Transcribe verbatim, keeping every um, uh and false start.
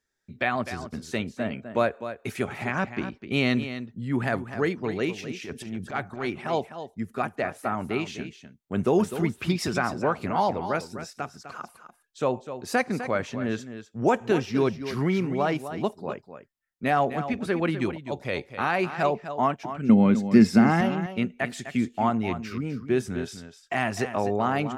balance is an insane thing. But if you're happy and you have great relationships and you've got great health, you've got that foundation. When those three pieces aren't working, all the rest of the stuff is tough. So the second question is, what does your dream life look like? Now, when people say, what do you do? Okay, I help entrepreneurs design and execute on their dream business as it aligns